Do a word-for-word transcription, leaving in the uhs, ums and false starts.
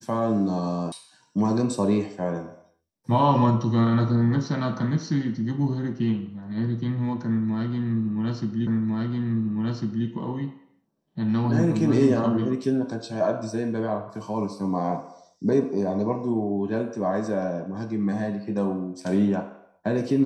فعلا آه، مهاجم صريح فعلا. ما ما انتوا كان انا كان نفسي انا كان نفسي تجيبوا هاري كين. يعني هاري كين هو كان مهاجم مناسب ليكم، كان مهاجم مناسب ليكوا قوي، ان هو لا هاري هيبقى كين ايه مهاجم يا عم، هاري صريح. كين ما كانش هيأدي زي مبابي على فكره خالص. هما بيب- يعني برضو ريال بتبقى عايزه مهاجم مهاري كده وسريع. هاري كين